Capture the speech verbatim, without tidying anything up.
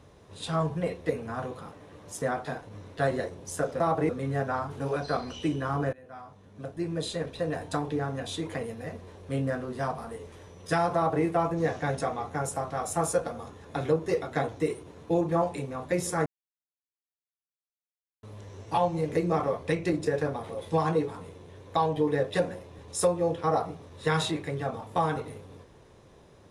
ชาวเนตเต็งงารุขาเสียแทนได้ใหญ่สัตว์ตาบริเมียนาโลอัตมตีน้ำเลยนะมาตีไม่เช่นเพี้ยนเนี่ยจังที่ยามเนี่ยชี้ใครยังไงเมียนาโลยาบาลีจ้าตาบริตาเนี่ยการจามาการสาธาสัตว์มาอารมณ์เตะอาการเตะโอยองเองยังใกล้ใส่เอาเงินใกล้มาတော့တိတ်တိတ်ကျဲထဲမှာတော့သွားနေပါလေကောင်းကျိုးလည်းဖြစ်မယ်စုံယုံထားတာယရှိခိုင်းကြမှာပါနေတယ်